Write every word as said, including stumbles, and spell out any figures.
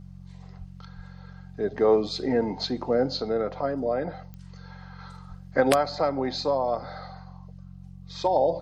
It goes in sequence and in a timeline. And last time we saw Saul